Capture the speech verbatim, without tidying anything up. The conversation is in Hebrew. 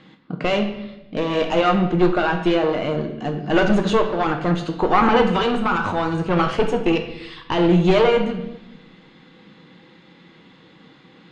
אוקיי? היום בדיוק קראתי על, על, אני לא יודעת אם זה קשור לקורונה, כן? פשוט קורא מלא דברים בזמן האחרון, זה כאילו מלחיץ אותי, על ילד